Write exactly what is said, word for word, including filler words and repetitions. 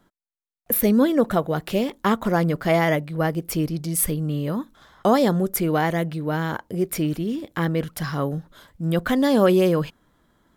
Simon ainũka gwake akora nyoka ya rangi wa gĩtĩri ndirica-inĩ ĩyo, oya mũtĩ wa rangi wa gĩtĩri amĩruta hau. Nyoka nayo yeyo